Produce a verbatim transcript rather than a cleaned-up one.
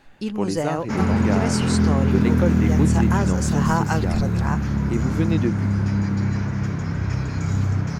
Il museo ha un ingresso storico in piazza Asa Saha al-Khadra e vous venez depuis.